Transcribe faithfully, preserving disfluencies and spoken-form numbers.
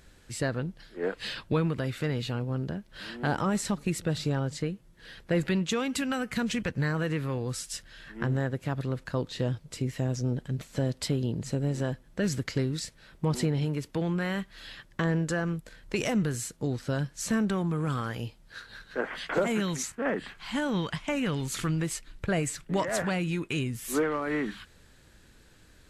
Seven. Yeah. When will they finish, I wonder? Mm. Uh, ice hockey speciality. They've been joined to another country, but now they're divorced, mm. and they're the capital of culture, two thousand thirteen. So there's a those are the clues. Martina mm. Hingis born there, and um, the Embers author Sandor Marai hails said. hell hails from this place. What's yeah. where you is? Where I is.